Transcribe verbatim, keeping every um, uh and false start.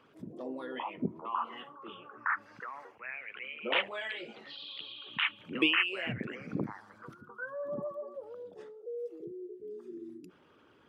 Don't worry, be happy. Don't worry, be happy.